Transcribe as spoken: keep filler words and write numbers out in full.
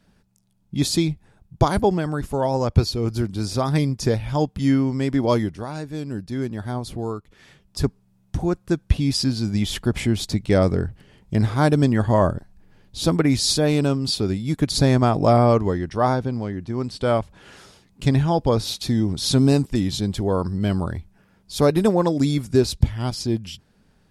You see, Bible Memory for All episodes are designed to help you, maybe while you're driving or doing your housework, to put the pieces of these scriptures together and hide them in your heart. Somebody saying them so that you could say them out loud while you're driving, while you're doing stuff, can help us to cement these into our memory. So I didn't want to leave this passage